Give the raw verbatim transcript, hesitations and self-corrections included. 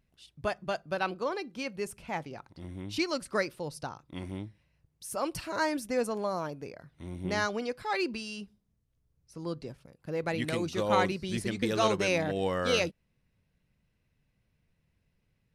But but but I'm going to give this caveat. Mm-hmm. She looks great, full stop. Mm-hmm. Sometimes there's a line there. Mm-hmm. Now, when you're Cardi B, it's a little different because everybody you knows you're go, Cardi B, you so you can, can go there. More... Yeah.